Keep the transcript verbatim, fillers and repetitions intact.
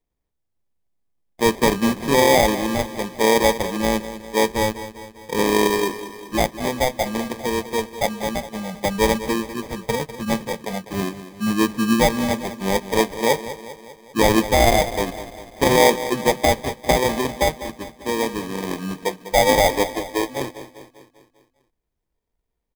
de servicio, algunas fronteras, algunas cosas. Eh, la tienda también dejó de ser tan buena como cuando eran productos en tres, sino que como que me decidí darme una oportunidad precio, y ahorita pues todo ya está aceptado en ventas, porque todo desde mi computadora ya se